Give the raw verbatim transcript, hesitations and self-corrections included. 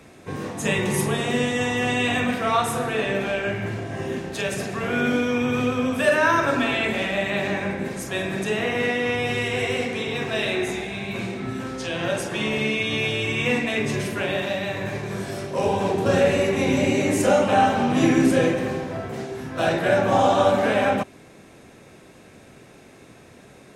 Take a swim across the river, just to prove that I'm a man. Spend the day being lazy, just being nature's friend. Oh, play me some mountain music, like Grandma and Grandpa.